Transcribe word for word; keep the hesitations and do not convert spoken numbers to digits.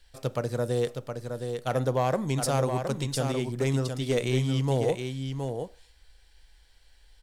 படுகிறது. கடந்த வாரம் மின்சார உற்பத்தி சந்தையை இடைநிறுத்திய ஏஇமோ